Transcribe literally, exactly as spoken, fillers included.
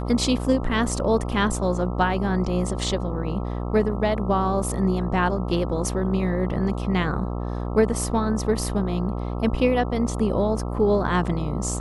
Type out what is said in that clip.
and she flew past old castles of bygone days of chivalry, where the red walls and the embattled gables were mirrored in the canal, where the swans were swimming, and peered up into the old cool avenues.